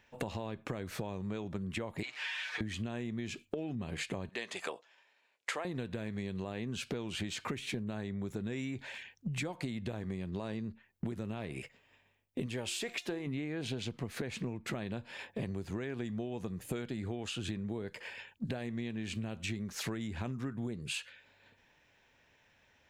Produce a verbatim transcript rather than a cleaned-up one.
the high-profile Melbourne jockey, whose name is almost identical. Trainer Damian Lane spells his Christian name with an E, jockey Damian Lane with an A. In just sixteen years as a professional trainer, and with rarely more than thirty horses in work, Damian is nudging three hundred wins.